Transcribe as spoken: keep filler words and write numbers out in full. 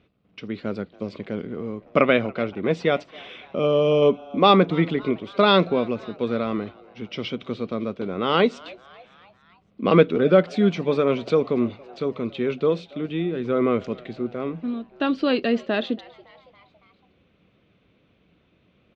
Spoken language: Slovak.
čo vychádza vlastne prvého každý mesiac. Máme tu vykliknutú stránku a vlastne pozeráme, že čo všetko sa tam dá teda nájsť. Máme tu redakciu, čo pozerám, že celkom, celkom tiež dosť ľudí, aj zaujímavé fotky sú tam. No, tam sú aj, aj staršie.